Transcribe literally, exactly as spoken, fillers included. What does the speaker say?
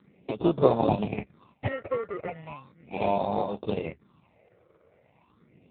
ไอ้ที่พวงอะไรนะฮะคือคือดูแรงๆอ๋อโอเค